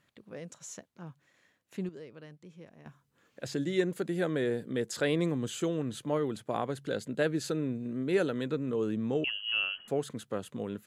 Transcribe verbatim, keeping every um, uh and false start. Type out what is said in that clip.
det kunne være interessant at finde ud af, hvordan det her er. Altså lige inden for det her med, med træning og motion, småøvelser på arbejdspladsen, der er vi sådan mere eller mindre nået i mål forskningsspørgsmålene.